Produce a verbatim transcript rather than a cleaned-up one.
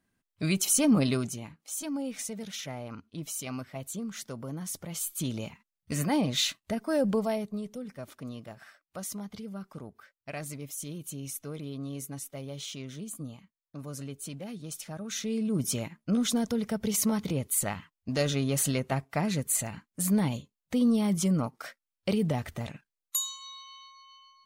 Ведь все мы люди, все мы их совершаем, и все мы хотим, чтобы нас простили. Знаешь, такое бывает не только в книгах. Посмотри вокруг. Разве все эти истории не из настоящей жизни? Возле тебя есть хорошие люди, нужно только присмотреться. Даже если так кажется, знай, ты не одинок. Редактор.